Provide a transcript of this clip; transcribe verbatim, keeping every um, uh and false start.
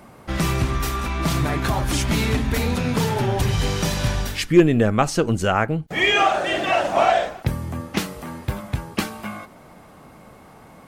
Mein Kopf spielt Bingo. Spüren in der Masse und sagen: Wir sind das Volk!